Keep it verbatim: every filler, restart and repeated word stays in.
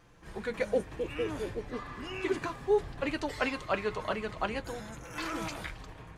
オッケーオッケー。おおおおおお。いけるか。お、ありがとうありがとうありがとうありがとうありがとう。